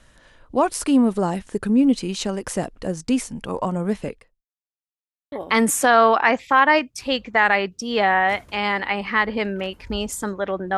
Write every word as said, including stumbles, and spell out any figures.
what scheme of life the community shall accept as decent or honorific. And so I thought I'd take that idea, and I had him make me some little notes